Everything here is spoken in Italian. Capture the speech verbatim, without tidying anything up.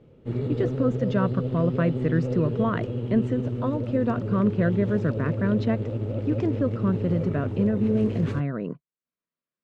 You just post a job for qualified sitters to apply, and since all care dot com caregivers are background checked, you can feel confident about interviewing and hiring.